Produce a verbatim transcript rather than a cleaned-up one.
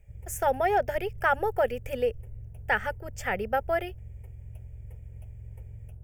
ସମୟ ଧରି କାମ କରିଥିଲେ, ତାହାକୁ ଛାଡ଼ିବା ପରେ